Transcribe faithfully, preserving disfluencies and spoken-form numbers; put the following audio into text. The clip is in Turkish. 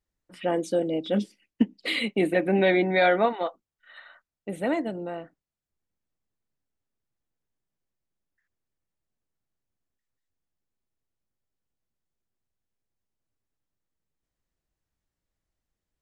Friends'i öneririm. İzledin mi bilmiyorum ama. İzlemedin mi?